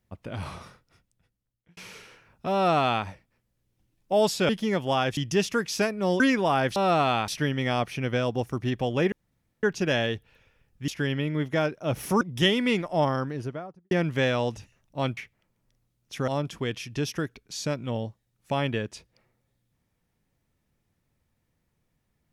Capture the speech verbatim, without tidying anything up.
What the Ah. Uh, also, speaking of live, the District Sentinel free live uh, streaming option available for people later today. The streaming, we've got a free gaming arm is about to be unveiled on, on Twitch. District Sentinel, find it.